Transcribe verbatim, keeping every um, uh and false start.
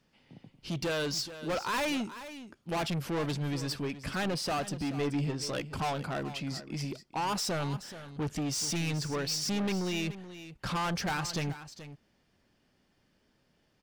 he does what I, watching four of his movies this week, kind of saw it to be maybe his like calling card, which he's he's awesome with these scenes where seemingly contrasting